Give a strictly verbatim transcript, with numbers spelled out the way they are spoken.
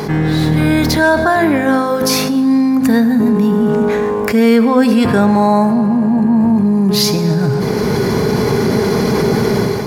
是这般柔情的你，给我一个梦想。